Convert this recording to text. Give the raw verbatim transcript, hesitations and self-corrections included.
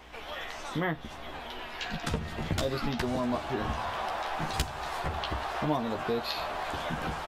Come here. I just need to warm up here. Come on, little bitch.